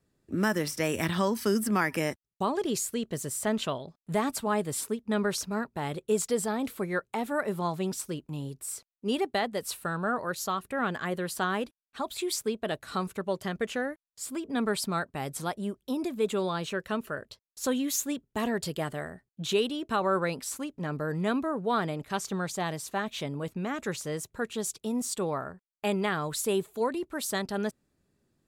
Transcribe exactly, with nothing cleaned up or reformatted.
Mother's Day at Whole Foods Market. Quality sleep is essential. That's why the Sleep Number Smart Bed is designed for your ever-evolving sleep needs. Need a bed that's firmer or softer on either side? Helps you sleep at a comfortable temperature? Sleep Number Smart Beds let you individualize your comfort, so you sleep better together. J D Power ranks Sleep Number number one in customer satisfaction with mattresses purchased in-store. And now save forty percent on the